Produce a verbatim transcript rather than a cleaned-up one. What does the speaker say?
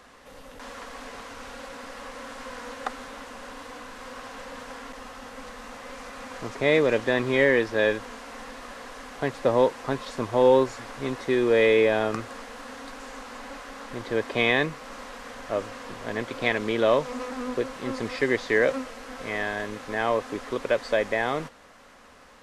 Okay, what I've done here is I've punched the hole, punched some holes into a um, into a can of an empty can of Milo, put in some sugar syrup, and now if we flip it upside down,